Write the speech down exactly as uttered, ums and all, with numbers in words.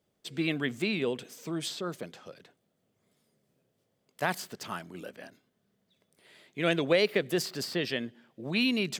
being revealed through servanthood. That's the time we live in. You know, in the wake of this decision, we need to